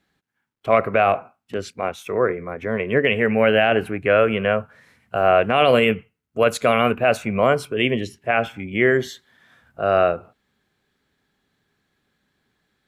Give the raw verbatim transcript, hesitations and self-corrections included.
talk about just my story, my journey. And you're going to hear more of that as we go, you know, uh, not only what's gone on the past few months, but even just the past few years. Uh,